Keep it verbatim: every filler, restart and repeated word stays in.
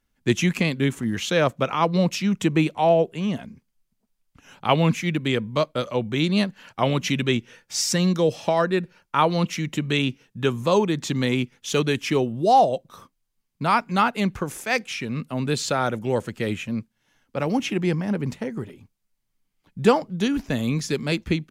that you can't do for yourself, but I want you to be all in. I want you to be ob- uh, obedient. I want you to be single-hearted. I want you to be devoted to me so that you'll walk, not, not in perfection on this side of glorification, but I want you to be a man of integrity. Don't do things that make pe-